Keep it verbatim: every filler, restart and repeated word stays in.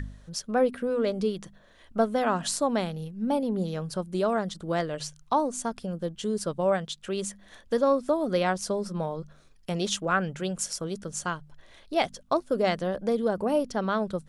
Very cruel indeed. But there are so many, many millions of the orange dwellers, all sucking the juice of orange trees, that although they are so small, and each one drinks so little sap, yet altogether they do a great amount of